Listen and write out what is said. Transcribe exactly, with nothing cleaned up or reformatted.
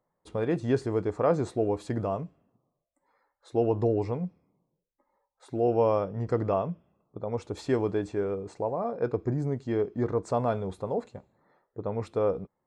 смотреть, есть ли в этой фразе слово «всегда», слово «должен», слово «никогда», потому что все вот эти слова — это признаки иррациональной установки, потому что